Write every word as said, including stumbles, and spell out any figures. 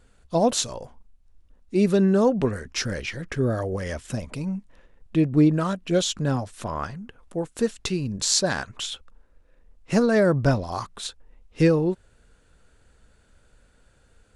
Also, even nobler treasure to our way of thinking did we not just now find, for fifteen cents, Hilaire Belloc's Hill